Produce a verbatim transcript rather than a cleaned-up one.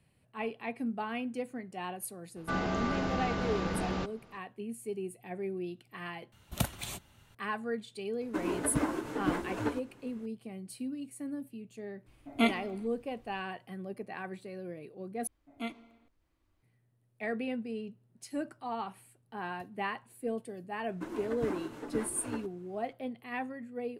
I, I combine different data sources. And one thing that I do is I look at these cities every week at average daily rates. Um, I pick a weekend two weeks in the future, and I look at that and look at the average daily rate. Well, guess what? Airbnb took off uh, that filter, that ability to see what an average rate